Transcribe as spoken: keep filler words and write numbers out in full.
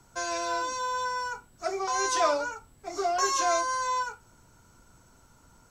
I'm gonna choke. I'm gonna choke.